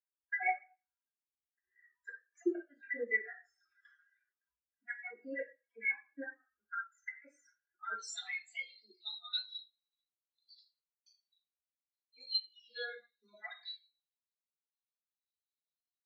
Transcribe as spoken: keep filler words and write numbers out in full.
Okay? So think of this really this. And here you have to put space on the sides that you can come out of. You can either mark